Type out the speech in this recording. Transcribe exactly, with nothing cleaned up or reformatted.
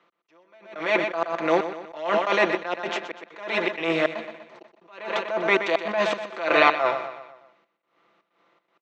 ਜੋ ਮੈਂ ਨਵੇਂ ਗਾਹਕ ਨੂੰ ਆਉਣ ਵਾਲੇ ਦਿਨਾਂ ਵਿੱਚ ਪੇਸ਼ਕਾਰੀ ਦੇਣੀ ਹੈ ਉਸ ਬਾਰੇ ਥੋੜਾ ਬੇਚੈਨ ਮਹਿਸੂਸ ਕਰ ਰਿਹਾ ਹਾਂ।